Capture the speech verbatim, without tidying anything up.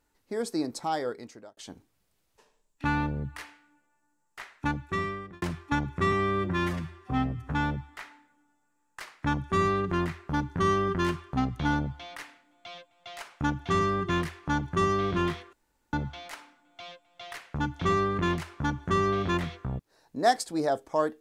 Here's the entire introduction. Next, we have part